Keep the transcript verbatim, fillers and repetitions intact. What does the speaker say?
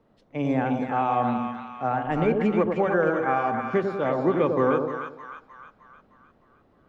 And um, uh, an A P reporter, uh, Chris uh, Rugaber,